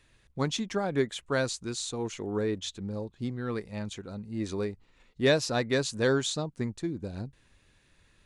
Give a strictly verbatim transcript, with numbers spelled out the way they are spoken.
When she tried to express this social rage to Milt, he merely answered uneasily, "Yes, I guess there's something to that."